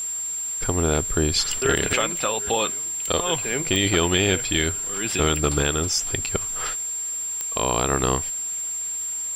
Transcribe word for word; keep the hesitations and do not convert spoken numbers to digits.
Coming to that priest. They're trying to teleport. Oh, oh, can you heal me if you Where is he? Go in the manas? Thank you. Oh, I don't know.